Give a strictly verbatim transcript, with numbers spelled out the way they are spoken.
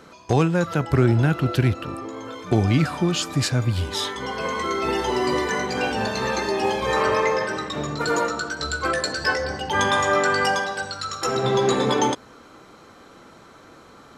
Όλα τα πρωινά του Τρίτου. Ο ήχος της αυγής.